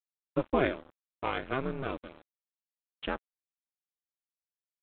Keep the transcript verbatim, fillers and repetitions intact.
The Whale by Herman Melville. Chapter